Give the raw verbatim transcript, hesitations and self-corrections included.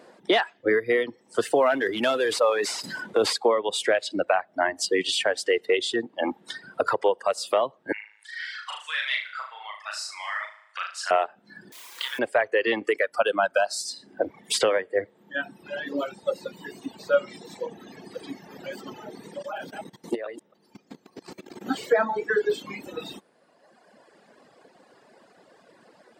Yeah, we were here for four under. You know, there's always those scoreable stretch in the back nine, so you just try to stay patient, and a couple of putts fell. And hopefully I make a couple more putts tomorrow, but uh, given the fact that I didn't think I putted my best, I'm still right there. Yeah, yeah you wanted less than fifty to seventy this one. Yeah. Is family here this week?